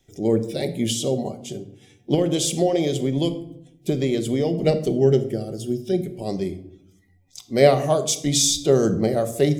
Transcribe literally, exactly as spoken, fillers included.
Lord, thank you so much. And Lord, this morning as we look to thee, as we open up the word of God, as we think upon thee, may our hearts be stirred, may our faith